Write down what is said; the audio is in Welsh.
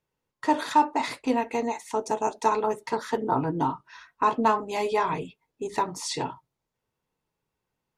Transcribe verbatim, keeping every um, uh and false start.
Cyrcha bechgyn a genethod yr ardaloedd cylchynol yno ar nawniau iau i ddawnsio.